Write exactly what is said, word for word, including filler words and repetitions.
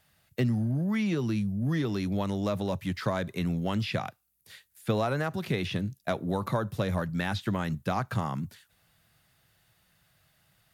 and really, really want to level up your tribe in one shot, fill out an application at work hard play hard mastermind dot com.